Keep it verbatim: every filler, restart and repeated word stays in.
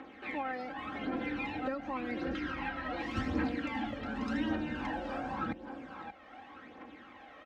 For it. Go for it.